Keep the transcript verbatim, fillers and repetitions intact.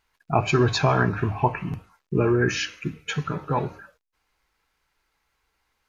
After retiring from hockey, LaRoche took up golf.